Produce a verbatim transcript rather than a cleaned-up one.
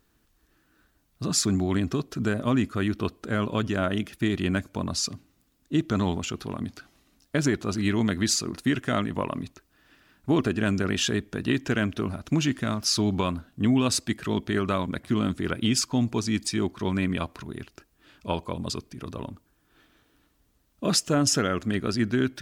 Az asszony bólintott, de aligha jutott el agyáig férjének panasza. Éppen olvasott valamit. Ezért az író meg visszaült virkálni valamit. Volt egy rendelése épp egy étteremtől, hát muzsikált szóban, nyúlaszpikról például, meg különféle ízkompozíciókról némi apróért. Alkalmazott irodalom. Aztán szerelt még az időt